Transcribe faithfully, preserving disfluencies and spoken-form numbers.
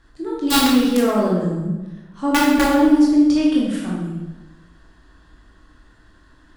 Do not leave me here all alone. How my darling has been taken from me.